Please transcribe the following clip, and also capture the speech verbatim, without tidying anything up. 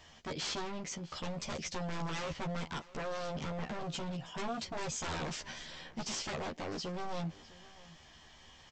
that sharing some context on my life and my upbringing and my own journey home to myself, I just felt like that was a really